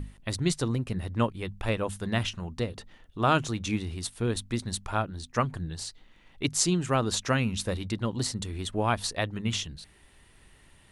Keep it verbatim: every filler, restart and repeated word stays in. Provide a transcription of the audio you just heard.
as Mister Lincoln had not yet paid off the national debt, largely due to his first business partner's drunkenness, it seems rather strange that he did not listen to his wife's admonitions.